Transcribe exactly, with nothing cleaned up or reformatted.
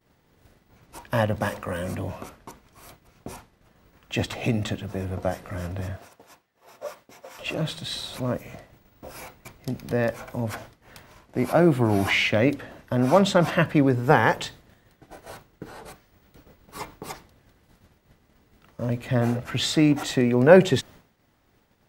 add a background or just hint at a bit of a background there. Just a slight hint there of the overall shape. And once I'm happy with that, I can proceed to, you'll notice